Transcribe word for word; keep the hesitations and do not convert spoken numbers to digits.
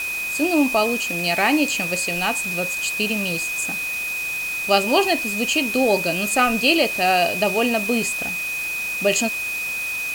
Сына мы получим не ранее, чем восемнадцать-двадцать четыре месяца. Возможно, это звучит долго, но на самом деле это довольно быстро. Большинство